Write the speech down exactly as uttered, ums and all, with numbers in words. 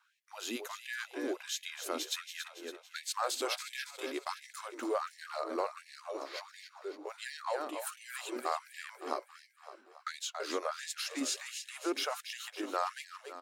Musik und der Modestil faszinieren ihn. Als Masterstudium Telemachenkultur an ihrer Londoner Hochschule und auch die fröhlichen Abende im Pub. Als Journalist schließlich die wirtschaftliche Dynamik